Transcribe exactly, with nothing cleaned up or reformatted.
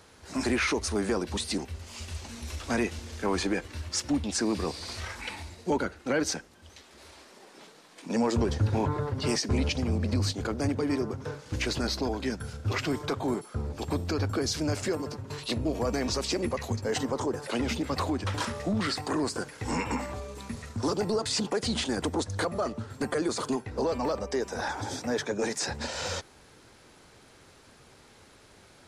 Грешок свой вялый пустил. Смотри, кого себе спутницей выбрал. О, как, нравится? Не может быть. О, я если бы лично не убедился, никогда не поверил бы. Честное слово, Ген, ну что это такое? Ну куда такая свиноферма-то? Ей-богу, она ему совсем не подходит. Конечно, не подходит. Конечно, не подходит. Ужас просто. Ладно, была бы симпатичная, а то просто кабан на колесах. Ну, ладно, ладно, ты это, знаешь, как говорится...